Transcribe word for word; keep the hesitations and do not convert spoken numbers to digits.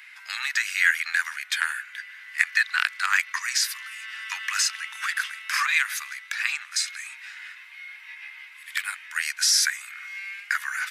only to hear he never returned, and did not die gracefully, though blessedly quickly, prayerfully, painlessly. You do not breathe the same ever after.